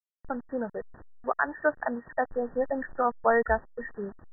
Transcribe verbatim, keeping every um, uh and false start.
von Czernowitz, wo Anschluss an die Strecke Heringsdorf–Wolgast besteht.